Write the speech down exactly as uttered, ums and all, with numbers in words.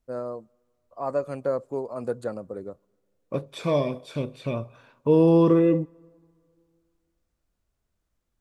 अ, आधा घंटा आपको अंदर जाना पड़ेगा। अच्छा अच्छा अच्छा। और